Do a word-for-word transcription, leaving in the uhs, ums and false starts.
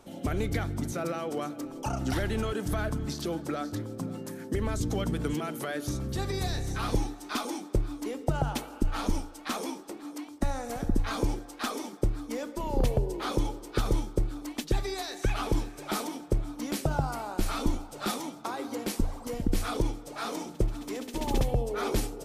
My nigga, it's a lawa. You already know the vibe, it's Joe Black. Me my squad with the mad vibes. J V S. Ahoo, ahoo. Yepa. Ahoo, ahoo. Eh. Ahoo, ahoo. Yepo. Ahoo, ahoo. J V S. Ahoo, ahoo. Yepa. Ahoo, ahoo. Aye, yeah. Ahoo, ahoo. Yepo. Ahoo.